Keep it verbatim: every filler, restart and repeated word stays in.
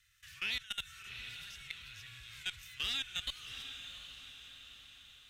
Final. The final.